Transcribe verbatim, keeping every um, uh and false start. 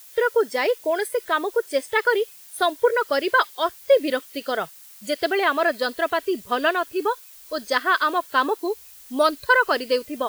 କ୍ଷେତ୍ରକୁ ଯାଇ କୌଣସି କାମକୁ ଚେଷ୍ଟା କରି ସମ୍ପୂର୍ଣ୍ଣ କରିବା ଅତି ବିରକ୍ତିକର। ଯେତେବେଳେ ଆମର ଯନ୍ତ୍ରପାତି ଭଲ ନଥିବ ଓ ଯାହା ଆମ କାମକୁ ମନ୍ଥର କରିଦେଉଥିବ।